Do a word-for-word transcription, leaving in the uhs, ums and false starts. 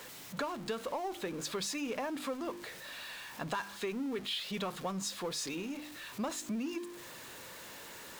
God doth all things foresee and forlook, and that thing which he doth once foresee must need